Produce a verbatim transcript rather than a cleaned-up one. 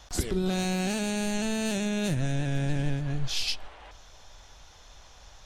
Splash.